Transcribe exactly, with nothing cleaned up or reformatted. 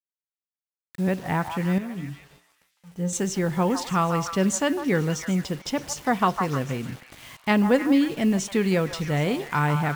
Good afternoon. This is your host, Holly Stinson. You're listening to Tips for Healthy Living. And with me in the studio today, I have